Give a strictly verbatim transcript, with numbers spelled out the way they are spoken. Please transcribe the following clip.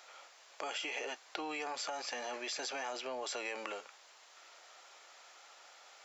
but she had two young sons and her businessman husband was a gambler.